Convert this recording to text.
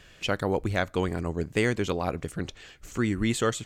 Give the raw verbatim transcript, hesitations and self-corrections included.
check out what we have going on over there. There's a lot of different free resources